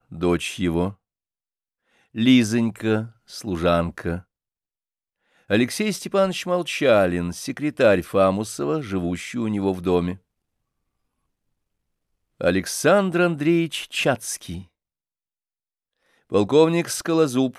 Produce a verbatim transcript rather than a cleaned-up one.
дочь его, Лизонька, служанка, Алексей Степанович Молчалин, секретарь Фамусова, живущий у него в доме. Александр Андреевич Чацкий, полковник Скалозуб,